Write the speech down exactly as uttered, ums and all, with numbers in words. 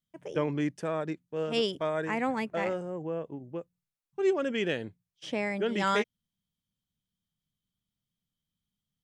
Don't be tardy for the Hey, party. I don't like that. Oh, whoa, whoa. What do you want to be then? Sharon You want to be Dion.